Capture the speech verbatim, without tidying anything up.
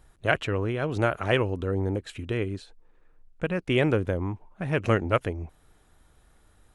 Naturally, I was not idle during the next few days, but at the end of them I had learnt nothing.